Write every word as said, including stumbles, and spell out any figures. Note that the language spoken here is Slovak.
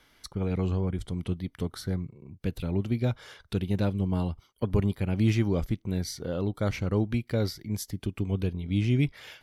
skvelé rozhovory v tomto Deep Talkse Petra Ludviga, ktorý nedávno mal odborníka na výživu a fitness Lukáša Roubíka z Institútu moderní výživy.